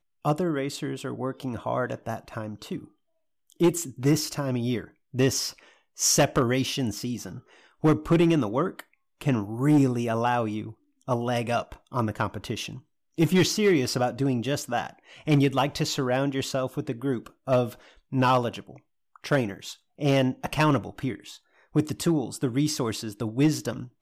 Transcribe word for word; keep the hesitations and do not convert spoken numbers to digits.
other racers are working hard at that time too. It's this time of year, this separation season, where putting in the work can really allow you a leg up on the competition. If you're serious about doing just that, and you'd like to surround yourself with a group of knowledgeable trainers and accountable peers, with the tools, the resources, the wisdom